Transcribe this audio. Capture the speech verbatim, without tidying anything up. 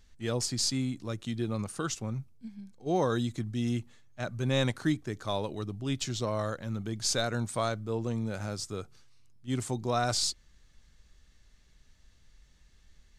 the L C C like you did on the first one, mm-hmm. or you could be at Banana Creek, they call it, where the bleachers are and the big Saturn five building that has the beautiful glass